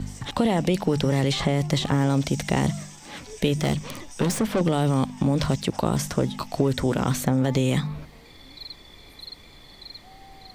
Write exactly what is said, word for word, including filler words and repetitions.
Korábbi kulturális helyettes államtitkár. Péter, összefoglalva mondhatjuk azt, hogy a kultúra a szenvedélye.